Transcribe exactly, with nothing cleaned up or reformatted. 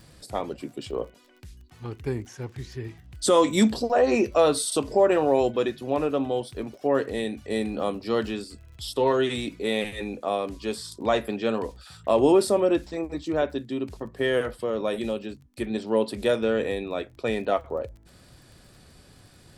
It's time with you for sure. Oh, thanks. I appreciate it. So you play a supporting role, but it's one of the most important in um, George's story and um, just life in general. Uh, what were some of the things that you had to do to prepare for, like, you know, just getting this role together and like playing Doc right?